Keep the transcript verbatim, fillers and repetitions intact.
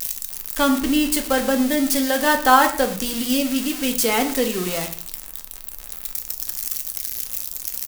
Company च प्रबंधन च लगातार तब्दीलियें मिगी बेचैन करी ओड़ेआ ऐ।